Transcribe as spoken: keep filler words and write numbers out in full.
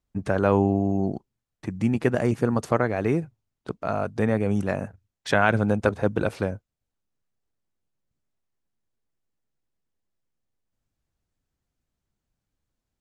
انت لو تديني كده اي فيلم اتفرج عليه تبقى الدنيا جميلة يعني، عشان عارف ان انت بتحب الافلام.